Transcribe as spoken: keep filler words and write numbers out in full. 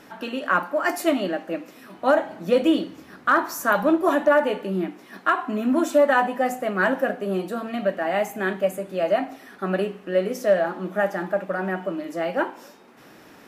के लिए आपको अच्छे नहीं लगते। और यदि आप साबुन को हटा देते हैं, आप नींबू शहद आदि का इस्तेमाल करते हैं, जो हमने बताया स्नान कैसे किया जाए, हमारी प्लेलिस्ट मुखड़ा चांद का टुकड़ा में आपको मिल जाएगा।